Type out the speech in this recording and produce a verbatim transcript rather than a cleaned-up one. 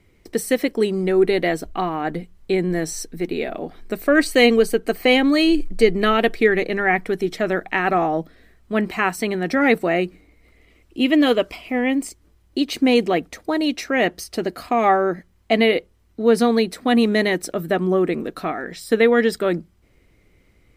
specifically noted as odd in this video. The first thing was that the family did not appear to interact with each other at all when passing in the driveway, even though the parents each made like twenty trips to the car, and it was only twenty minutes of them loading the car. So they were just going